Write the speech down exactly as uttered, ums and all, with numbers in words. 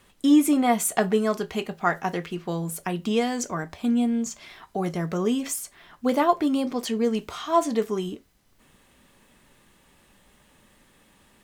easiness of being able to pick apart other people's ideas or opinions or their beliefs without being able to really positively